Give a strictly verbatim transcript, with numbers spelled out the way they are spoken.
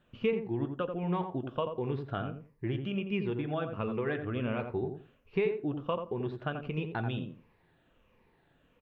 সেই গুৰুত্বপূৰ্ণ উৎসৱ অনুষ্ঠান ৰীতি নীতি যদি মই ভালদৰে ধৰি নাৰাখোঁ সেই উৎসৱ অনুষ্ঠানখিনি আমি